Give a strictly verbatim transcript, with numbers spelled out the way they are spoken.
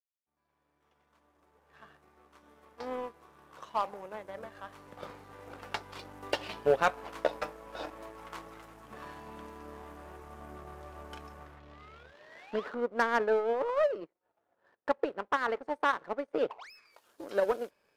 ค่ะอืมขอหมูหน่อยได้ไหมคะหมูครับไม่คืบหน้าเลยกะปิน้ำปลาอะไรก็สะสาดเขาไปสิแล้ววันนี้